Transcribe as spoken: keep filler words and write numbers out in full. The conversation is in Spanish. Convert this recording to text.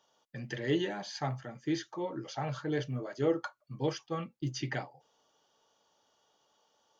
Entre ellas San Francisco, Los Ángeles, Nueva York, Boston y Chicago.